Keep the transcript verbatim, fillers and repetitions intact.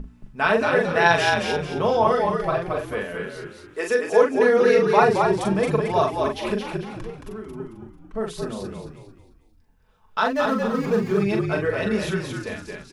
Neither in national nor in private affairs is it ordinarily advisable to make a bluff which can come through personally. I never believe in doing it under any circumstances.